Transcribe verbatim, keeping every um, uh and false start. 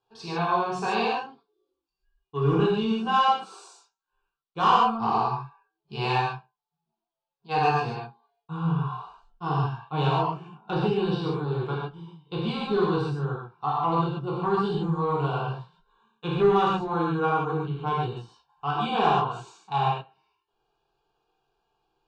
You know what I'm saying? Luna D's nuts. Got uh, yeah. Yeah, that's it. Uh, uh, oh yeah, I was thinking of this joke earlier, but if you, dear listener, uh, or the, the person who wrote, uh, if your last story you're not wouldn't be prejudice, uh, email us at